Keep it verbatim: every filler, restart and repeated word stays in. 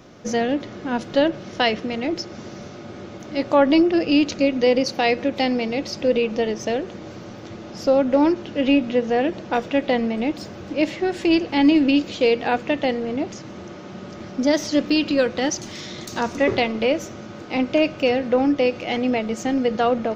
Result after five minutes. According to each kit, there is five to ten minutes to read the result. So don't read result after ten minutes. If you feel any weak shade after ten minutes, just repeat your test after ten days and take care. Don't take any medicine without doctor.